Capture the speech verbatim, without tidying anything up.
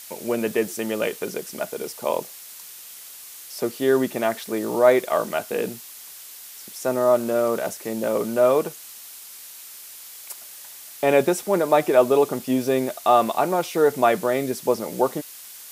when the did simulate physics method is called. So here we can actually write our method. So center on node, sknode node. And at this point it might get a little confusing. Um, I'm not sure if my brain just wasn't working